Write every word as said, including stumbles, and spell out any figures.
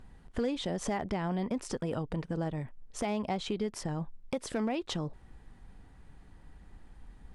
Felicia sat down and instantly opened the letter, saying as she did so, "It's from Rachel."